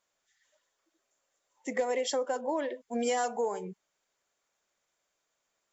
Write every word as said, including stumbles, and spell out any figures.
Ты говоришь алкоголь, у меня огонь.